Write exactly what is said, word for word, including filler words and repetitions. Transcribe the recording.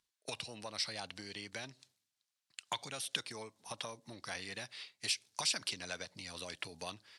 otthon van a saját bőrében, akkor az tök jól hat a munkahelyére, és azt sem kéne levetnie az ajtóban,